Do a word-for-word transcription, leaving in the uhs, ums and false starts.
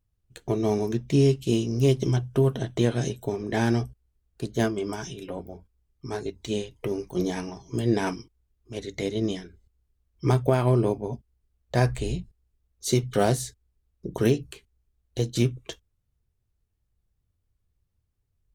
onongo gitye ki ngec matut atika i kom dano ki jami ma ilubo ma gitye tung kunyango me nam Mediterranean ma kwako lobo Turkey, Cyprus, Greek, Egypt.